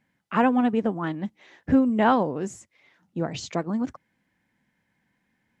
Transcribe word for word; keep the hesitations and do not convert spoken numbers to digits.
I don't want to be the one who knows you are struggling with